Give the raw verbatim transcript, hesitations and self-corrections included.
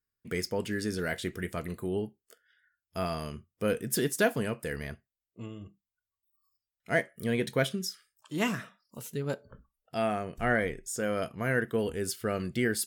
baseball jerseys are actually pretty fucking cool. Um, but it's it's definitely up there, man. Mm. All right, you want to get to questions? Yeah, let's do it. Um, all right, so uh, my article is from Dear